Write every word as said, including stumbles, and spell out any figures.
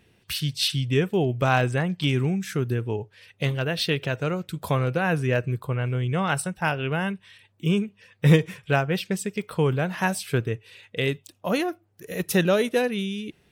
پیچیده و بعضن گرون شده و انقدر شرکت ها رو تو کانادا اذیت میکنن و اینا، اصلا تقریبا این روش مثل که کلن حذف شده. آیا اطلاعی داری؟